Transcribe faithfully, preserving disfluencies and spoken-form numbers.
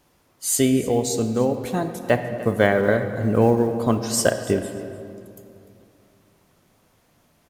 See also Norplant Depo-Provera, an oral contraceptive.